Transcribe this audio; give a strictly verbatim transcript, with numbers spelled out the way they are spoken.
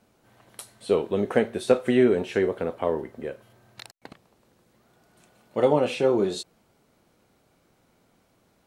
So let me crank this up for you and show you what kind of power we can get. What I want to show is